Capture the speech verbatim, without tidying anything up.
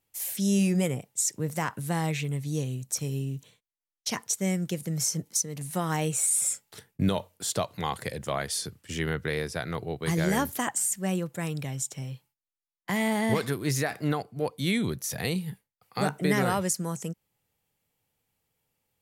few minutes with that version of you to chat to them, give them some, some advice. Not stock market advice, presumably. Is that not what we're I going? I love that's where your brain goes to. Uh, what, is that not what you would say? Well, no, like... I was more thinking